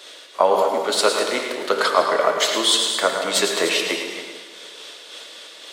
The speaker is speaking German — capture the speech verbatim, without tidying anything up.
Auch über Satellit- oder Kabelanschluss kann diese Technik